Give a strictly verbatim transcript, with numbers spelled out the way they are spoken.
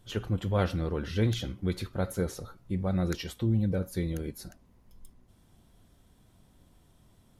подчеркнуть важную роль женщин в этих процессах, ибо она зачастую недооценивается.